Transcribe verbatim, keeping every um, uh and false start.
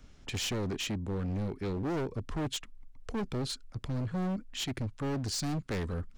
to show that she bore no ill will, approached Porthos, upon whom she conferred the same favor